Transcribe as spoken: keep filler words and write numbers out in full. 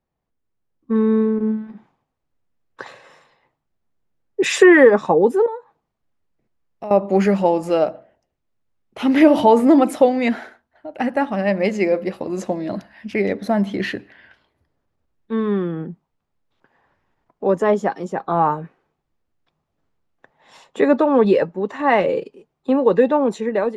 嗯，是猴子吗？呃，不是猴子，它没有猴子那么聪明，哎，但好像也没几个比猴子聪明了，这个也不算提示。嗯，我再想一想啊，这个动物也不太，因为我对动物其实了解